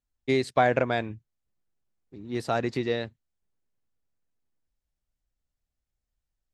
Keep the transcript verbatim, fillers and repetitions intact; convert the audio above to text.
कि स्पाइडरमैन, ये सारी चीजें।